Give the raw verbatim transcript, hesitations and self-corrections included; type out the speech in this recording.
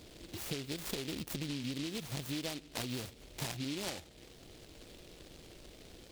Sözleri söyle, iki bin yirmi bir Haziran ayı tahmini o.